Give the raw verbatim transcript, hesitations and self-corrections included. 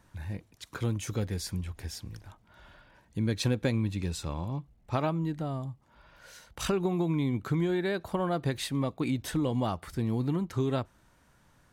네, 그런 주가 됐으면 좋겠습니다. 임백천의 백뮤직에서 바랍니다. 팔공공님 금요일에 코로나 백신 맞고 이틀 너무 아프더니 오늘은 덜 아프